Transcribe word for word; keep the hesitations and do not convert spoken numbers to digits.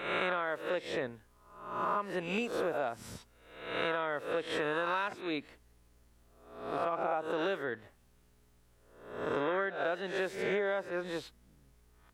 in our affliction, comes and meets with us in our affliction. And then last week, we talked about delivered. The Lord doesn't just hear us, He doesn't just